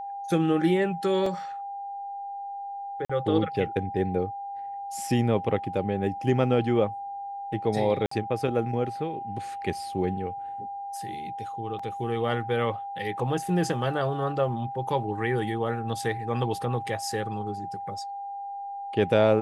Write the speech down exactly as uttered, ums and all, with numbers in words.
somnoliento, pero todo Uy, ya tranquilo. te entiendo. Sí, no, por aquí también. El clima no ayuda. Y como Sí, recién pasó el almuerzo, uf, qué sueño. sí, te juro, te juro igual, pero eh, como es fin de semana, uno anda un poco aburrido. Yo igual, no sé, ando buscando qué hacer, no sé si te pasa. ¿Qué tal?